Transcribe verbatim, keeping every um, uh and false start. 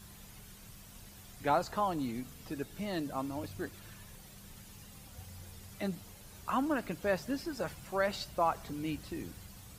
God is calling you to depend on the Holy Spirit. And I'm going to confess, this is a fresh thought to me too.